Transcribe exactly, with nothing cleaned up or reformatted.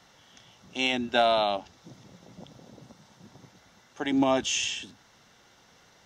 and uh, pretty much